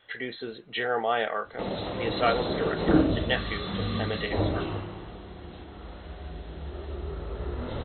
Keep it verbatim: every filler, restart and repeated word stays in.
produces Jeremiah Arkham, the asylum's director and nephew to Emma Davis Arkham.